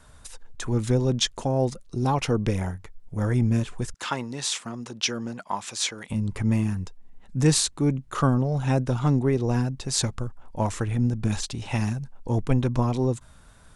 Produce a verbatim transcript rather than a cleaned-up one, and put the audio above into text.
to a village called Lauterberg, where he met with kindness from the German officer in command. This good colonel had the hungry lad to supper, offered him the best he had, opened a bottle of